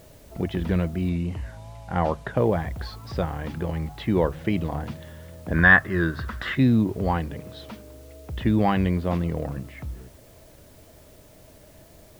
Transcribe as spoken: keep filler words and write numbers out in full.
which is going to be our coax side going to our feed line, and that is two windings. Two windings on the orange.